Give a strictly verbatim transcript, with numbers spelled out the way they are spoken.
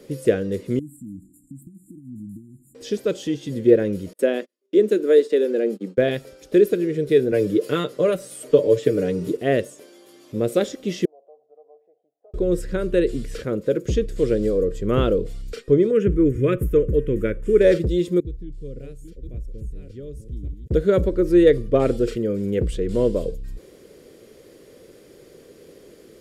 oficjalnych misji. trzysta trzydzieści dwie rangi C, pięćset dwadzieścia jeden rangi B, czterysta dziewięćdziesiąt jeden rangi A oraz sto osiem rangi S. Masashi Kishimoto wzorował się historią z Hunter x Hunter przy tworzeniu Orochimaru. Pomimo, że był władcą Otogakure, widzieliśmy go tylko raz z opaską tej wioski. To chyba pokazuje, jak bardzo się nią nie przejmował.